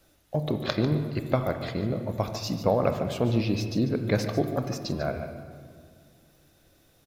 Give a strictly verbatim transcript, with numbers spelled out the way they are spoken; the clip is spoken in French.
endocrine et paracrine en participant à la fonction digestive gastro-intestinale.